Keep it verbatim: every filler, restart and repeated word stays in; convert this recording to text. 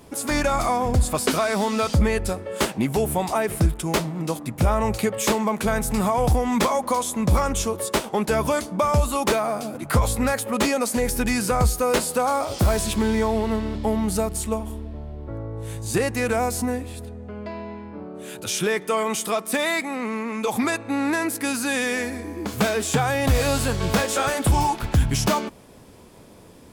Wieder aus, fast dreihundert Meter, Niveau vom Eiffelturm. Doch die Planung kippt schon beim kleinsten Hauch um. Baukosten, Brandschutz und der Rückbau sogar. Die Kosten explodieren, das nächste Desaster ist da. dreißig Millionen Umsatzloch, seht ihr das nicht? Das schlägt euren Strategen doch mitten ins Gesicht. Welch ein Irrsinn, welch ein Trug, wir stoppen